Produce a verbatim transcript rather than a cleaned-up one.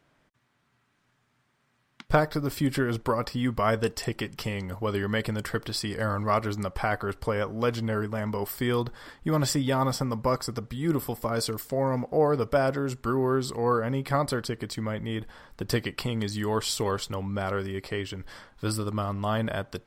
Pack to the Future is brought to you by The Ticket King. Whether you're making the trip to see Aaron Rodgers and the Packers play at legendary Lambeau Field, you want to see Giannis and the Bucks at the beautiful Fiserv Forum, or the Badgers, Brewers, or any concert tickets you might need, The Ticket King is your source no matter the occasion. Visit them online at the